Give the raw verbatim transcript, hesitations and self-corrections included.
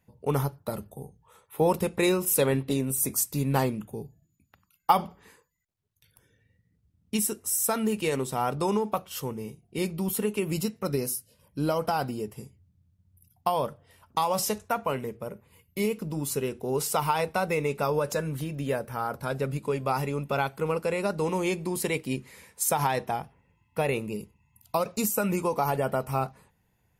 उनहत्तर को, fourth April seventeen sixty nine को। अब इस संधि के अनुसार दोनों पक्षों ने एक दूसरे के विजित प्रदेश लौटा दिए थे और आवश्यकता पड़ने पर एक दूसरे को सहायता देने का वचन भी दिया था, अर्थात जब भी कोई बाहरी उन पर आक्रमण करेगा दोनों एक दूसरे की सहायता करेंगे। और इस संधि को कहा जाता था